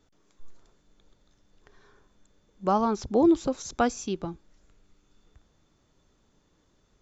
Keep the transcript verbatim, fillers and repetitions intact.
баланс бонусов спасибо